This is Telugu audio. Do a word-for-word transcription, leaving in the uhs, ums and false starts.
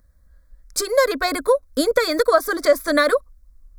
చిన్న రిపేరుకు ఇంత ఎందుకు వసూలు చేస్తున్నారు?